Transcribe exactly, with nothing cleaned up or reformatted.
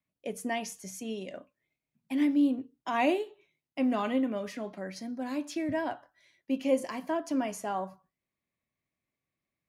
it's nice to see you. And I mean, I am not an emotional person, but I teared up because I thought to myself,